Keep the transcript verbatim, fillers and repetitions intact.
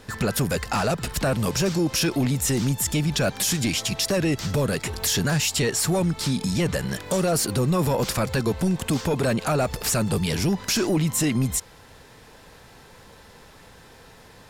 Placówek Alap w Tarnobrzegu przy ulicy Mickiewicza trzydzieści cztery, Borek trzynaście, Słomki jeden oraz do nowo otwartego punktu pobrań Alap w Sandomierzu przy ulicy Mickiewicza